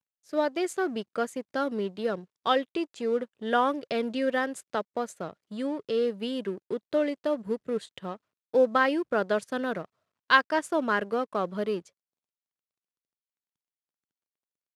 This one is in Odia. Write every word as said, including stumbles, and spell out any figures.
ସ୍ୱଦେଶ ବିକଶିତ medium altitude long endurance Tapas ୟୁ.ଏ.ଭି. ରୁ ଉତ୍ତୋଳିତ ଭୂପୃଷ୍ଠ ଓ ବାୟୁ ପ୍ରଦର୍ଶନର ଆକାଶମାର୍ଗ କଭରେଜ୍